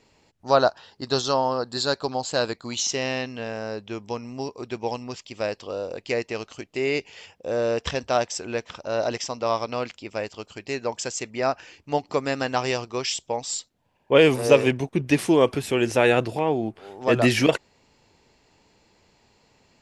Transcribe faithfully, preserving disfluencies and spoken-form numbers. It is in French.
Voilà, ils ont déjà commencé avec Wissem euh, de Bournemouth, de Bournemouth qui va être, euh, qui a été recruté, euh, Trent Alex- Lec- euh, Alexander-Arnold qui va être recruté, donc ça c'est bien. Il manque quand même un arrière gauche, je pense. Ouais, vous Euh, avez beaucoup de défauts un peu sur les arrières droits où il y a des voilà. joueurs